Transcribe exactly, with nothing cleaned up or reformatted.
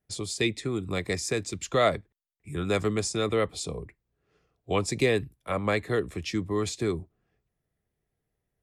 So stay tuned. Like I said, subscribe. You'll never miss another episode. Once again, I'm Mike Hurton for Chew Brewer Stew.